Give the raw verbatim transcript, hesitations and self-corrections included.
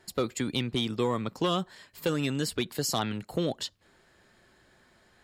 spoke to M P Laura McClure, filling in this week for Simon Court.